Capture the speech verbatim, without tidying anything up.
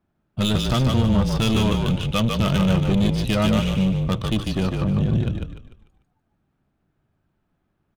Alessandro Marcello entstammte einer venezianischen Patrizierfamilie.